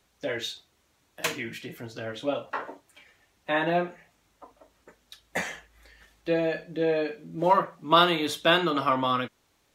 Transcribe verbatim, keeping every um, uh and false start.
there's a huge difference there as well. And um, the the more money you spend on the harmonic,